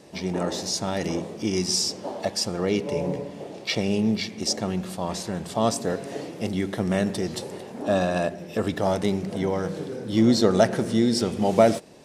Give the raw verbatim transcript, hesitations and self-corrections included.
In our society is accelerating, change is coming faster and faster, and you commented uh, regarding your use or lack of use of mobile